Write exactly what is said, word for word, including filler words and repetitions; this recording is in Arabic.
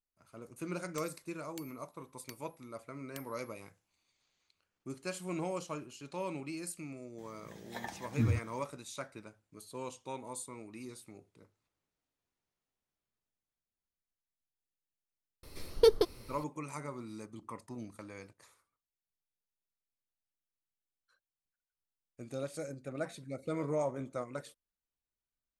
خل- الفيلم ده خد جوائز كتير قوي، من اكتر التصنيفات للافلام ان هي مرعبه يعني. ويكتشفوا ان هو شي- شيطان وليه اسم و- ومش رهيبه يعني، هو واخد الشكل ده بس هو شيطان اصلا وليه اسم وبتاع. ضربوا كل حاجه بال... بالكرتون، خلي بالك. انت مالكش انت مالكش في الافلام الرعب، انت مالكش.